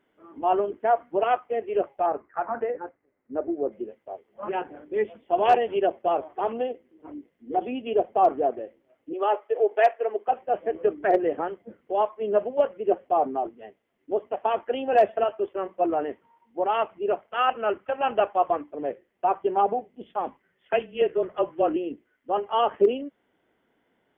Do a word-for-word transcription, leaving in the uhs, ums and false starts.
मालूम था बुराकें गिरफ्तार घाटे नबूवत गिरफ्तार सवारें गिरफ्तार सामने नबी गिरफ्तार ज्यादा निवास से वो बैतुल मुक़द्दस से जो पहले हन वो अपनी नबूवत गिरफ्तार नाल जाए मुस्तफा करीम अलैहिस्सलाम अल्लाह ने बुराक गिरफ्तार नाल चलन दा पाबंद फरमाए ताकि महबूब की शान सय्यदुल अव्वलीन वल आखिरीन